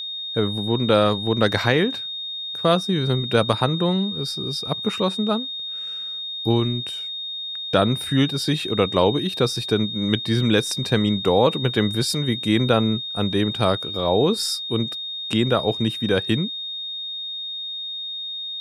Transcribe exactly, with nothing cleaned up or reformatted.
ja, wir wurden da, wurden da geheilt, quasi. Wir sind mit der Behandlung, ist, ist abgeschlossen dann. Und dann fühlt es sich, oder glaube ich, dass sich dann mit diesem letzten Termin dort, mit dem Wissen, wir gehen dann an dem Tag raus und gehen da auch nicht wieder hin,